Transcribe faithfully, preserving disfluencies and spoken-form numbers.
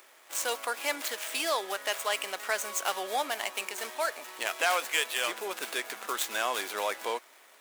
So for him to feel what that's like in the presence of a woman, I think is important. Yeah, that was good, Joe. People with addictive personalities are like both.